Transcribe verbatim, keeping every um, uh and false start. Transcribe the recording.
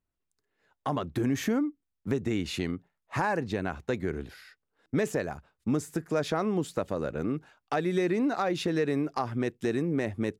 Ama dönüşüm ve değişim her cenahta görülür. Mesela mıstıklaşan Mustafa'ların, Alilerin, Ayşelerin, Ahmetlerin, Mehmetlerin,